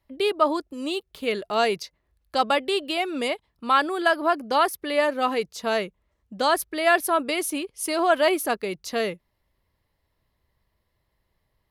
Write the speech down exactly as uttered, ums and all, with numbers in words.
कबड्डी बहुत नीक खेल अछि, कबड्डी गेममे मानू लगभग दस प्लेयर रहैत छै, दस प्लेयरसँ बेसी सेहो रहि सकैत छै।